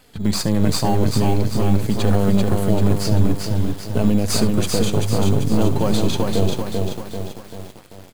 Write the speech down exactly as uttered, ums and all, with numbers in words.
to be singing a song with me and feature her in a performance. And I mean, that's super special. No question.